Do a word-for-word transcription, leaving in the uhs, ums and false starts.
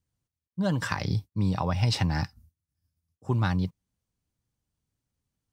เงื่อนไขมีเอาไว้ให้ชนะคุณมานิต